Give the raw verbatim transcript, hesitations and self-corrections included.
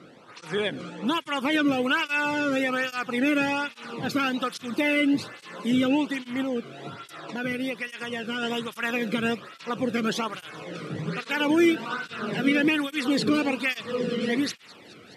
No, però fèiem l'onada, dèiem la primera, estaven tots contents, i a l'últim minut va haver-hi aquella galletada d'aigua freda que encara la portem a sobre. Per tant, avui, evidentment, ho he vist més clar perquè he vist